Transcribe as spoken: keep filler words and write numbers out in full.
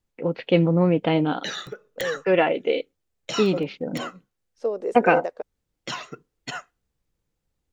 お漬物みたいなうん。ぐらいでいいですよね。そうですね。なんか、だから、